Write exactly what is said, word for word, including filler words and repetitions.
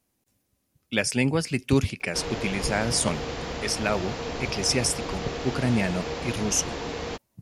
Las lenguas litúrgicas utilizadas son: eslavo, eclesiástico, ucraniano y ruso.